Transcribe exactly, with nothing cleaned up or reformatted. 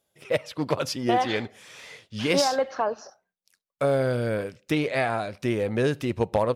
Ja, jeg skulle godt sige irriterende. Ja, yes. Det er lidt træls. Øh, det, er, det er med, det er på bånd og